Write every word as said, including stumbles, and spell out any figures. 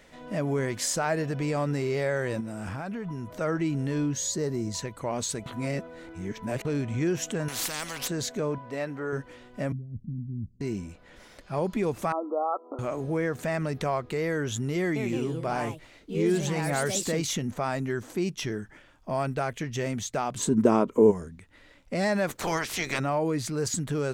And we're excited to be on the air in one hundred thirty new cities across the country. Here include Houston, San Francisco, Denver, and Washington, D C I hope you'll find out uh, where Family Talk airs near you, you by right. using our, our station. station finder feature on D R james dobson dot org. And, of course, you can always listen to us